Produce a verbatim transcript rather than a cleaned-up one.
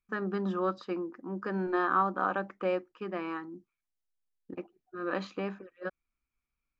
مثلًا binge watching ممكن أقعد أقرا كتاب كده يعني، لكن ما بقاش ليّا في الرياضة.